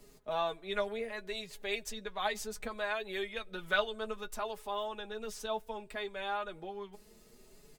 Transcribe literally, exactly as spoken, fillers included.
Um, you know, we had these fancy devices come out. You know, you got the development of the telephone, and then the cell phone came out, and boy,